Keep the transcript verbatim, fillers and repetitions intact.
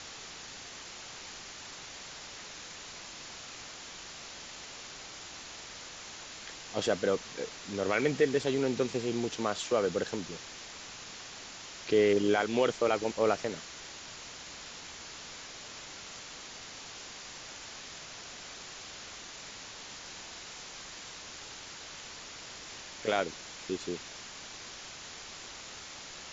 O sea, pero eh, normalmente el desayuno entonces es mucho más suave, por ejemplo, que el almuerzo o la, com- o la cena. Claro, sí, sí.